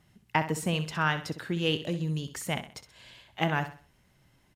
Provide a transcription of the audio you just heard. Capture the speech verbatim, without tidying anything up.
at the same time to create a unique scent. And I